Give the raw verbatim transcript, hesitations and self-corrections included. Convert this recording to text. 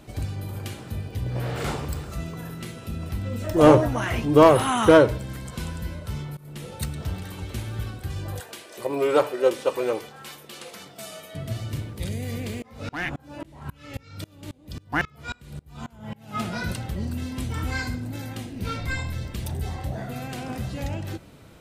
Oh my god. God. Alhamdulillah sudah bisa kenyang.